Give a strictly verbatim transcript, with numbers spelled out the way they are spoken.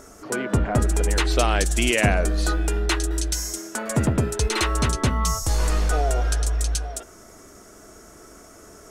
Cleveland has it to the near side. Diaz.